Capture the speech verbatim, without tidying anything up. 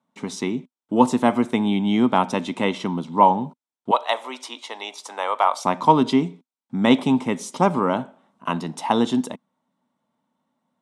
Literacy. What if everything you knew about education was wrong? What every teacher needs to know about psychology, making kids cleverer, and intelligent.